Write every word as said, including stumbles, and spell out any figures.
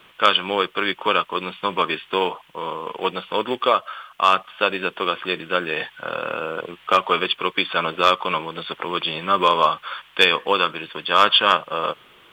kažem, ovo je prvi korak, odnosno obavijest o, odnosno odluka, a sad iza toga slijedi dalje e, kako je već propisano zakonom, odnosno provođenje nabava, te odabir izvođača, e,